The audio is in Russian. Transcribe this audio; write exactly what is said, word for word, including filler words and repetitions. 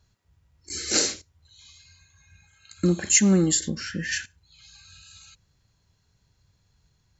ну почему не слушаешь